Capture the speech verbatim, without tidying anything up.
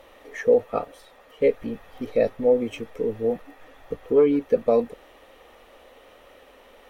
show house. Happy he had mortgage approval, but worried about the